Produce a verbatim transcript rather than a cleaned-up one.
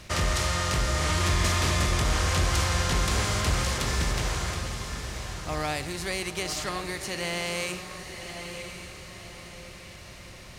All right, who's ready to get stronger today?